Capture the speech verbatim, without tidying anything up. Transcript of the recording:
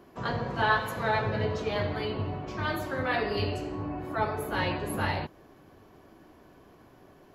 And that's where I'm going to gently transfer my weight from side to side.